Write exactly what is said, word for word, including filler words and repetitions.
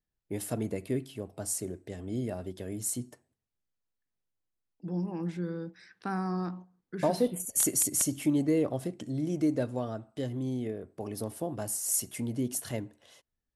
Une famille d'accueil qui ont passé le permis avec réussite. Bon, je, enfin, je En fait, suis, c'est c'est- c'est une idée. En fait, l'idée d'avoir un permis euh, pour les enfants, bah, c'est une idée extrême.